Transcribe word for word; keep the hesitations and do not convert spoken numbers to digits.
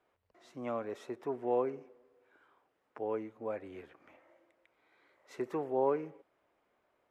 Signore, se tu vuoi, puoi guarirmi. Se tu vuoi,